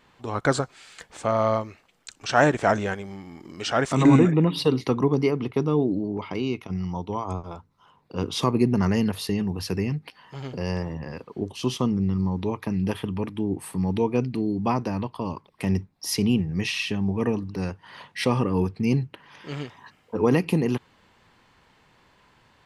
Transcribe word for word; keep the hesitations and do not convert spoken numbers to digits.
وهكذا. فمش عارف يا علي، يعني مش عارف ايه انا مريت ال... بنفس التجربه دي قبل كده، وحقيقي كان الموضوع آه، آه، صعب جدا عليا نفسيا وجسديا. مهم. آه، وخصوصا ان الموضوع كان داخل برضو في موضوع جد، وبعد علاقه كانت سنين، مش مجرد آه، شهر او اتنين. مهم. ولكن اللي